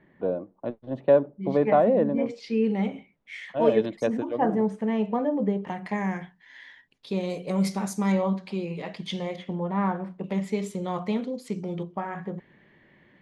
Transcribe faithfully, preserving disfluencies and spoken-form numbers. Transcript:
A gente quer aproveitar a gente quer se ele, né? divertir, né? É, Oi, a eu tô gente quer ser precisando fazer jogador. uns trem. Quando eu mudei pra cá, que é, é um espaço maior do que a kitnet que eu morava, eu pensei assim, não, tendo um segundo quarto,